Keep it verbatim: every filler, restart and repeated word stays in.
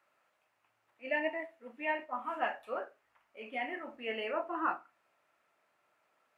ඊළඟට රුපියල් පහ ගත්තොත් ඒ කියන්නේ රුපියල් ඒව පහක්.